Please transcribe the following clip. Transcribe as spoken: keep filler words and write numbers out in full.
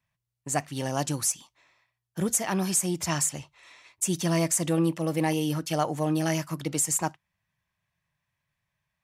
Zakvílila Josie. Ruce a nohy se jí třásly. Cítila, jak se dolní polovina jejího těla uvolnila, jako kdyby se snad